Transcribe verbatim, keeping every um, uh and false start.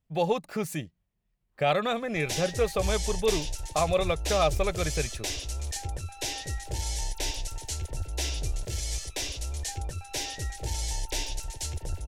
ବହୁତ ଖୁସି, କାରଣ ଆମେ ନିର୍ଦ୍ଧାରିତ ସମୟ ପୂର୍ବରୁ ଆମର ଲକ୍ଷ୍ୟ ହାସଲ କରିସାରିଛୁ।